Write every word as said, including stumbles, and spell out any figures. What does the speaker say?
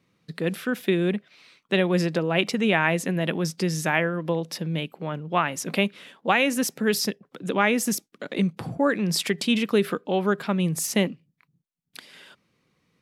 good for food, that it was a delight to the eyes, and that it was desirable to make one wise. Okay. Why is this person, why is this important strategically for overcoming sin?